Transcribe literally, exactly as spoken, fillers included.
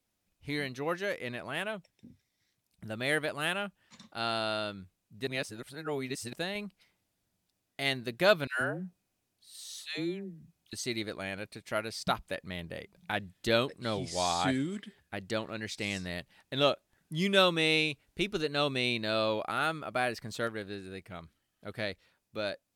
here in Georgia, in Atlanta. The mayor of Atlanta um, didn't guess the thing, and the governor sued the city of Atlanta to try to stop that mandate. I don't know he why. Sued? I don't understand that. And look, you know me. People that know me know I'm about as conservative as they come. Okay, but